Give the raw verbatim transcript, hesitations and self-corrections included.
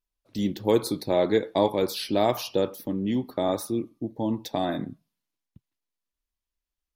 dient heutzutage auch als Schlafstadt von Newcastle upon Tyne.